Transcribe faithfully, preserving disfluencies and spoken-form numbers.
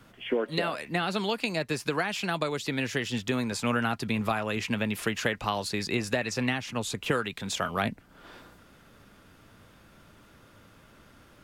short now, now, as I'm looking at this, the rationale by which the administration is doing this in order not to be in violation of any free trade policies is that it's a national security concern, right?